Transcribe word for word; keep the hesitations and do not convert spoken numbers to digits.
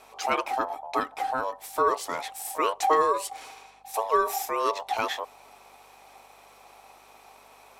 Try to keep deep hot forces, free toes, for your free education.